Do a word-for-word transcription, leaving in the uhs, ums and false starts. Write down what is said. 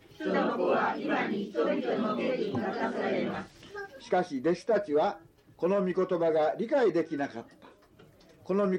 その子は今に人々の手に渡されます。しかし弟子たちはこの御言葉が理解できなかった。この御言